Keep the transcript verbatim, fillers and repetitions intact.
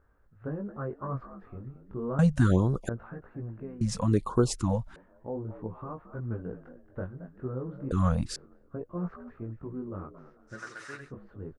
Then I asked him to lie down and had him gaze on the crystal only for half a minute, then close the eyes. I asked him to relax and think of sleep.